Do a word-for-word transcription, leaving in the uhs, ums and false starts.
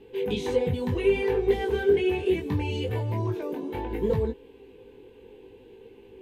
He said you will never leave me, oh no, no.